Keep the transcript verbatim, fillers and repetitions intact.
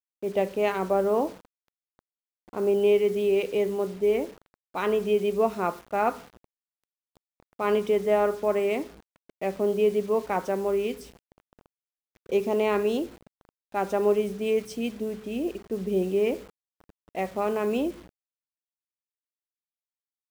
এটাকে আবারও আমি নেড়ে দিয়ে এর মধ্যে পানি দিয়ে দিব হাফ কাপ। পানিতে দেওয়ার পরে এখন দিয়ে দিব কাঁচামরিচ। এখানে আমি কাঁচামরিচ দিয়েছি দুইটি একটু ভেঙে। এখন আমি